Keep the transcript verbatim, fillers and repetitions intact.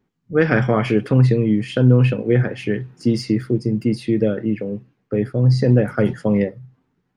威海话是通行于山东省威海市及其附近地区的一种北方现代汉语方言。